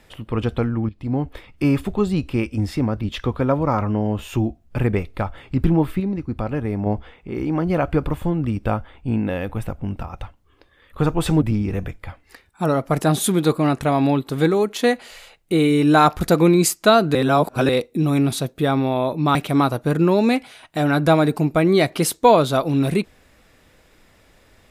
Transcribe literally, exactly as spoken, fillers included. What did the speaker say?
sul progetto all'ultimo, e fu così che insieme ad Hitchcock lavorarono su Rebecca, il primo film di cui parleremo in maniera più approfondita in questa puntata. Cosa possiamo dire di Rebecca? Allora, partiamo subito con una trama molto veloce. E la protagonista, della quale noi non sappiamo mai chiamata per nome, è una dama di compagnia che sposa un ricco